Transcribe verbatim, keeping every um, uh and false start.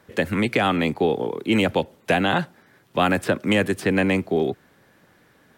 että mikä on niin kuin in ja pop tänään, vaan että sä mietit sinne niin kuin